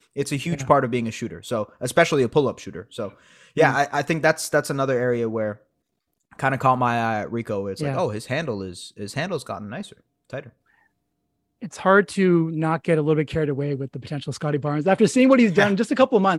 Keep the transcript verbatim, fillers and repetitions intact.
It's a huge yeah. part of being a shooter. So especially a pull-up shooter. So yeah, mm. I, I think that's that's another area where kind of caught my eye at Rico. It's yeah. like, oh, his handle is his handle's gotten nicer, tighter. It's hard to not get a little bit carried away with the potential Scottie Barnes after seeing what he's done in just a couple of months.